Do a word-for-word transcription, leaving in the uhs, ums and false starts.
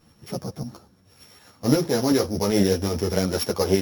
csapatunknak. A nőknél a magyar kupa négyes döntőt rendeztek a hét